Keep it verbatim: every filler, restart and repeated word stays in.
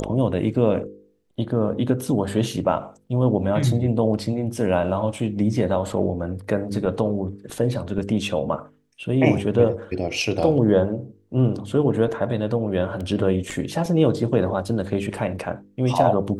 朋友的一个一个一个自我学习吧，因为我们要亲近嗯动物、亲近自然，然后去理解到说我们跟这个动物分享这个地球嘛，所以我哎，觉得对的对的，是的。动物园，嗯，所以我觉得台北的动物园很值得一去，下次你有机会的话，真的可以去看一看，因为价格好。不